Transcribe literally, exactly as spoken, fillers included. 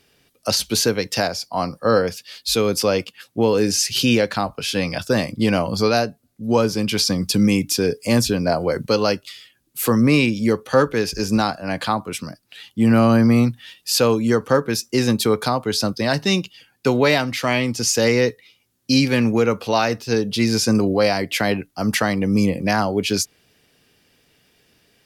a specific task on Earth. So it's like, well, is he accomplishing a thing? You know, so that was interesting to me to answer in that way. But like, for me, your purpose is not an accomplishment. You know what I mean? So your purpose isn't to accomplish something. I think the way I'm trying to say it even would apply to Jesus in the way I tried, I'm trying to mean it now, which is